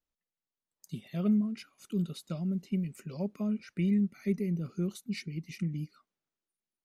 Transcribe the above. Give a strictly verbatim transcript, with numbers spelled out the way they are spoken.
Die Herrenmannschaft und das Damenteam im Floorball spielen beide in der höchsten schwedischen Liga.